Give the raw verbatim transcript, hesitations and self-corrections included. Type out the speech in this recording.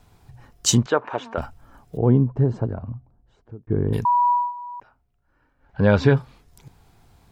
진짜 팟이다. 오인태 사장, 스토교의 안녕하세요.